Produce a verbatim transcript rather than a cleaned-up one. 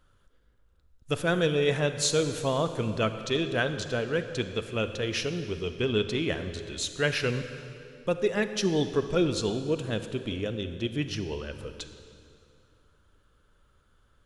The family had so far conducted and directed the flirtation with ability and discretion, but the actual proposal would have to be an individual effort.